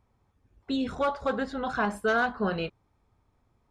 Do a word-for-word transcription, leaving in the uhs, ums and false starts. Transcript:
بی خود خودتونو خسته نکنین!